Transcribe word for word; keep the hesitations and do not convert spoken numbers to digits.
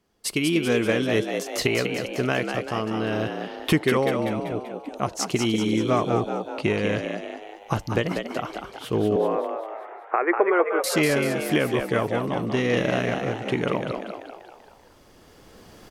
Skriver väldigt trevligt. Det märks att han eh, tycker om och att skriva och eh, att berätta. Så ja, vi kommer att få se fler böcker av honom. Det är jag övertygad om.